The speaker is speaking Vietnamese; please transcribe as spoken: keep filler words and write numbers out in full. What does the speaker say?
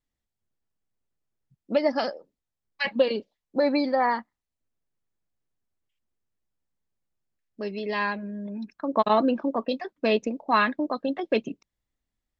Bây giờ khởi- bởi bởi vì là bởi vì là ừm, không có mình không có kiến thức về chứng khoán, không có kiến thức về thị